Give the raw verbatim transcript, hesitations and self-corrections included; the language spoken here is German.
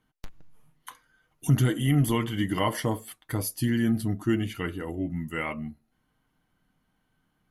Unter ihm sollte die Grafschaft Kastilien zum Königreich erhoben werden.